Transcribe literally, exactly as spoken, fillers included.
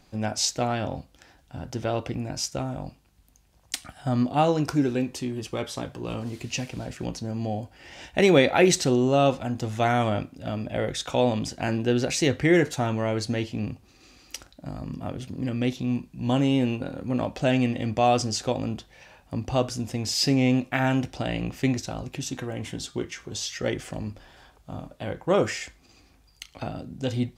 and that style, uh, developing that style. Um, I'll include a link to his website below, and you can check him out if you want to know more. Anyway, I used to love and devour um, Eric's columns, and there was actually a period of time where I was making, um, I was you know making money and uh, we're not playing in, in bars in Scotland, and pubs and things, singing and playing fingerstyle acoustic arrangements, which were straight from uh, Eric Roche, uh, that he